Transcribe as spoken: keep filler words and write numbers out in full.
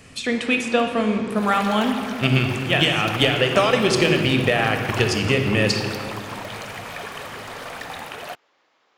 String tweak still from, from round one? Mm-hmm. Yes. Yeah, yeah. They thought he was going to be back because he did miss